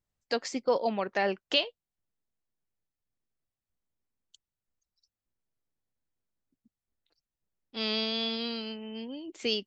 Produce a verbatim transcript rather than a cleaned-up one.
tóxico o mortal, ¿qué? Mm, sí,